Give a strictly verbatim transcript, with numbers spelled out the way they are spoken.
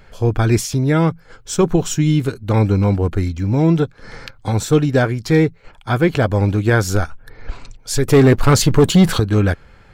pro-palestiniens se poursuivent dans de nombreux pays du monde en solidarité avec la bande de Gaza. C'étaient les principaux titres de la